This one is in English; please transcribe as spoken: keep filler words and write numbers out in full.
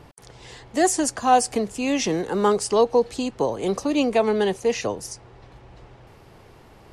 This has caused confusion amongst local people, including government officials.